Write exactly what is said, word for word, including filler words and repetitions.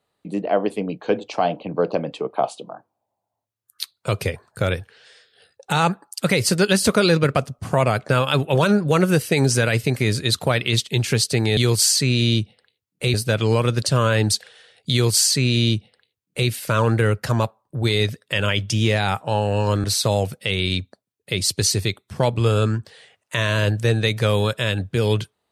We did everything we could to try and convert them into a customer. Okay, got it. Um, okay, so th- let's talk a little bit about the product. Now, I, one one of the things that I think is is quite is interesting is you'll see is that a lot of the times you'll see a founder come up with an idea on to solve a a specific problem, and then they go and build